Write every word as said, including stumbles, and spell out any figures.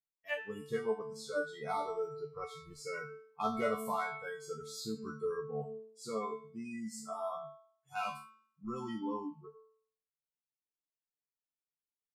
And when he came up with the strategy out of the depression, he said, I'm going to find things that are super durable. So these um, have really low